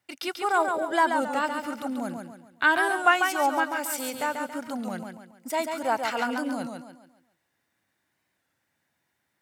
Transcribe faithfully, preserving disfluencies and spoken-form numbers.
खिरखिफोराव अब्लाबो दागोफोर दंमोन आरो बायजोआव माखासे दागोफोर दंमोन जायफोरा थालांदोंमोन।